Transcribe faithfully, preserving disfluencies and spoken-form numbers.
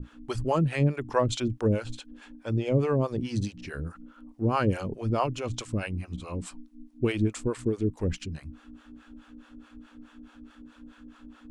With one hand across his breast and the other on the easy chair, Raya, without justifying himself, waited for further questioning.